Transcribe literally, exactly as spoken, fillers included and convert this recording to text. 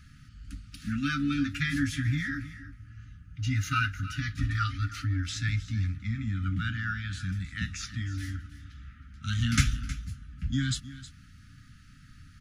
Your level indicators are here. G F I protected outlet for your safety in any of the wet areas in the exterior. I have U S B